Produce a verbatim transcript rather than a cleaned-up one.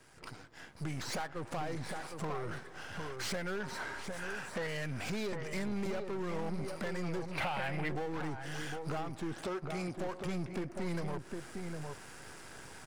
be sacrificed for sinners, and he is in the upper room spending this time. We've already gone through thirteen, fourteen, fifteen, and we're